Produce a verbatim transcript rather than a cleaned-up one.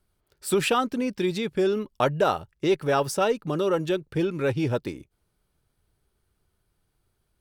સુશાંતની ત્રીજી ફિલ્મ 'અડ્ડા' એક વ્યાવસાયિક મનોરંજક ફિલ્મ રહી હતી.